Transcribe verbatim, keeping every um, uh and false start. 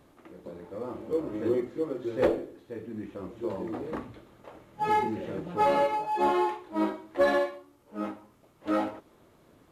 C'est une chanson. C'est une chanson.